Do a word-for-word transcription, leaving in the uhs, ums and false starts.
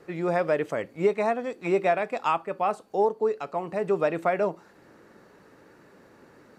You have verified, ये कह रहा है ये कह रहा है कि आपके पास और कोई अकाउंट है जो वेरीफाइड हो।